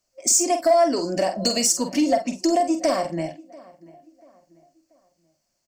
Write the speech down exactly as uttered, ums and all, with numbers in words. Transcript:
Si recò a Londra, dove scoprì la pittura di Turner.